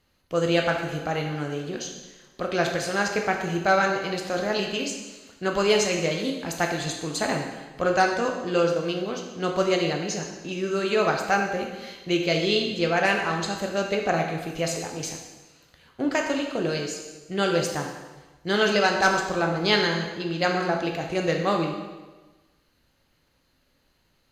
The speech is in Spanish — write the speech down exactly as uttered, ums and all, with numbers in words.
podría participar en uno de ellos, porque las personas que participaban en estos realities no podían salir de allí hasta que los expulsaran. Por lo tanto, los domingos no podían ir a misa, y dudo yo bastante de que allí llevaran a un sacerdote para que oficiase la misa. Un católico lo es, no lo está. No nos levantamos por la mañana y miramos la aplicación del móvil.